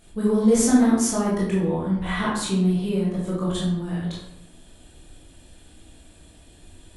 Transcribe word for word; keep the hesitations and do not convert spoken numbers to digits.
We will listen outside the door, and perhaps you may hear the forgotten word.